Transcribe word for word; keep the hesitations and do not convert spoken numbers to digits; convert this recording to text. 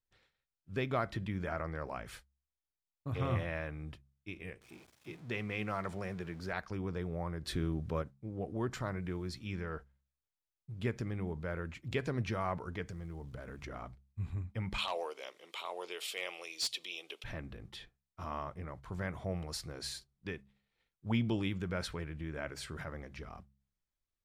they got to do that on their life. Uh-huh. And it, it, they may not have landed exactly where they wanted to, but what we're trying to do is either get them into a better, get them a job or get them into a better job. Mm-hmm. Empower them, empower their families to be independent, uh, you know, prevent homelessness. That we believe the best way to do that is through having a job.